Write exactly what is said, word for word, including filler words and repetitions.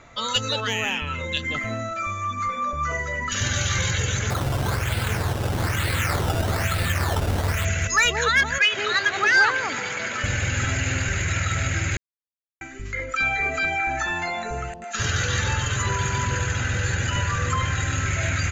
on the ground. Lay concrete on the ground.